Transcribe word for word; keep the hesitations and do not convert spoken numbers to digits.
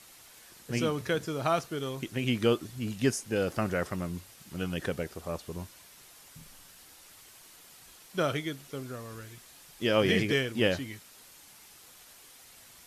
So he, we cut to the hospital. I think he goes. He gets the thumb drive from him, and then they cut back to the hospital. No, he gets the thumb drive already. Yeah. Oh yeah. He's he, dead. Yeah. When she gets.